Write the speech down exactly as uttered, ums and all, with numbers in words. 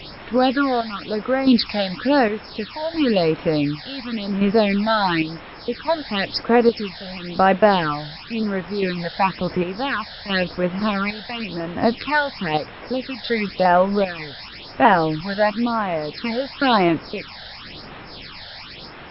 Whether or not Lagrange came close to formulating, even in his own mind, the concept credited to him by Bell, in reviewing the faculty that served with Harry Bateman at Caltech, Clifford Truesdell wrote, Bell was admired for his science